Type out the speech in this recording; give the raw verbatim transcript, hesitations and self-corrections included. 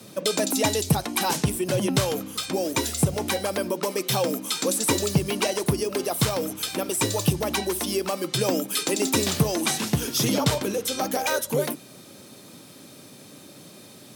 Betty and the tata, if you know, you know. Whoa, some of them remember Bombe Cow. What's this when you mean that you're going with your flow? Now, Mister Walkie, why you with you, mommy blow? Anything goes. She a little like an earthquake.